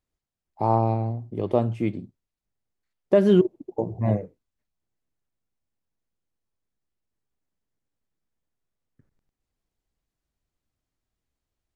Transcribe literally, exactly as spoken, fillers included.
它有段距离。但是如果哎